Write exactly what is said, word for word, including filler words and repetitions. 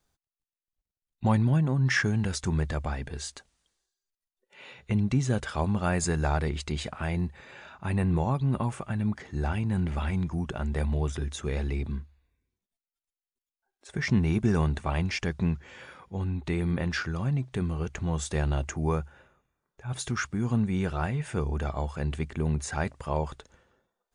Moin moin und schön, dass du mit dabei bist. In dieser Traumreise lade ich dich ein, einen Morgen auf einem kleinen Weingut an der Mosel zu erleben. Zwischen Nebel und Weinstöcken und dem entschleunigten Rhythmus der Natur darfst du spüren, wie Reife oder auch Entwicklung Zeit braucht,